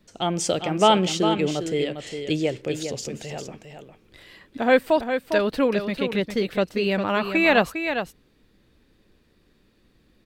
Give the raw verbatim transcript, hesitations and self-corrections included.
ansökan vann tjugohundratio, det hjälper ju förstås inte heller. Det har ju fått, har ju fått otroligt mycket kritik för att V M arrangeras